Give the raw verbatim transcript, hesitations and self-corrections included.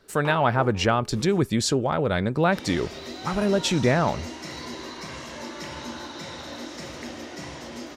For now, I have a job to do with you, so why would I neglect you? Why would I let you down?